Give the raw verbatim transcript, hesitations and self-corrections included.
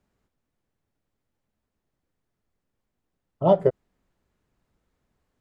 Ah, qué